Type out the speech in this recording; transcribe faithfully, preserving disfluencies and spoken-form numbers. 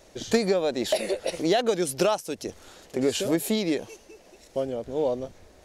Ты говоришь. Я говорю здравствуйте. Ты говоришь в эфире. Понятно, ну ладно.